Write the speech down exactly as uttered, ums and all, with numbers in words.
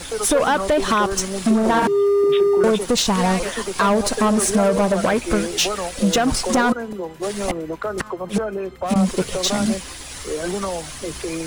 So up they hopped, and without with the shadow, out on the snow by the white birch, jumped down into the kitchen.